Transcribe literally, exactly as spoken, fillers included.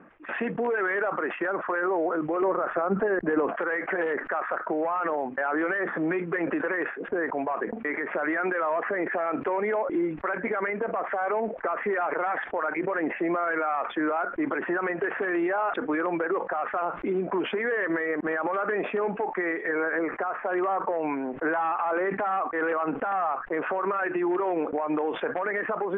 Sí pude ver, apreciar, fue lo, el vuelo rasante de los tres eh, cazas cubanos, aviones MiG veintitrés de combate, eh, que salían de la base en San Antonio y prácticamente pasaron casi a ras por aquí por encima de la ciudad, y precisamente ese día se pudieron ver los cazas. Inclusive me, me llamó la atención porque el, el caza iba con la aleta levantada en forma de tiburón. Cuando se pone en esa posición